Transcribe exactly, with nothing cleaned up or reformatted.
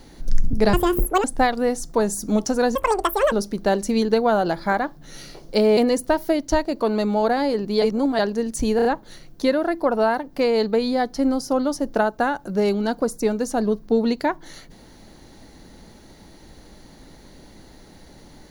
Gracias. Buenas tardes, pues muchas gracias por la invitación al Hospital Civil de Guadalajara. Eh, en esta fecha que conmemora el Día Mundial del SIDA, quiero recordar que el V I H no solo se trata de una cuestión de salud pública,